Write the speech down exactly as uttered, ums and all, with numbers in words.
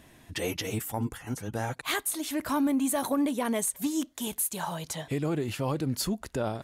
J J vom Prenzlberg. Herzlich willkommen in dieser Runde, Jannis. Wie geht's dir heute? Hey Leute, ich war heute im Zug, da